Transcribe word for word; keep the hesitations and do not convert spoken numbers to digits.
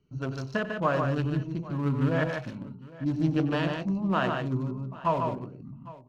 The stepwise logistic regression using a maximum likelihood algorithm.